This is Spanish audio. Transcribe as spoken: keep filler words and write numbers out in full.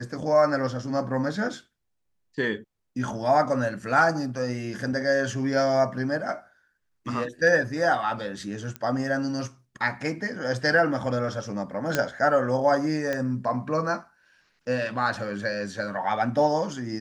este jugaba en el Osasuna Promesas. Sí. Y jugaba con el Flan y, todo, y gente que subía a primera. Y Ajá. este decía, a ver, si esos para mí eran unos paquetes, este era el mejor de los Osasuna Promesas. Claro, luego allí en Pamplona, eh, bah, se, se, se drogaban todos y